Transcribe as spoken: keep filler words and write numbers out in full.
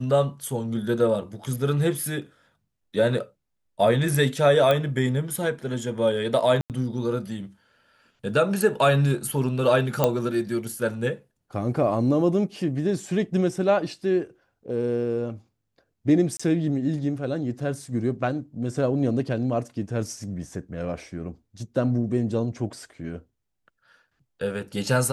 Bundan Songül'de de var. Bu kızların hepsi yani aynı zekaya, aynı beyne mi sahipler acaba ya? Ya da aynı duygulara diyeyim. Neden biz hep aynı sorunları, aynı kavgaları ediyoruz seninle? Kanka anlamadım ki. Bir de sürekli mesela işte eee, benim sevgimi, ilgimi falan yetersiz görüyor. Ben mesela onun yanında kendimi artık yetersiz gibi hissetmeye başlıyorum. Cidden bu benim canımı çok sıkıyor. Evet, geçen